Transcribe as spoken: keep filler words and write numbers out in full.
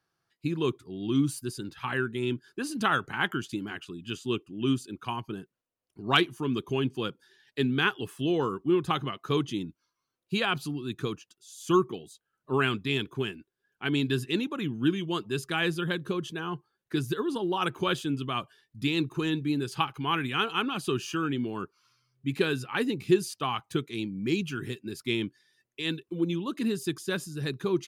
He looked loose this entire game. This entire Packers team actually just looked loose and confident right from the coin flip. And Matt LaFleur, we don't talk about coaching. He absolutely coached circles around Dan Quinn. I mean, does anybody really want this guy as their head coach now? Because there was a lot of questions about Dan Quinn being this hot commodity. I, I'm not so sure anymore because I think his stock took a major hit in this game. And when you look at his success as a head coach,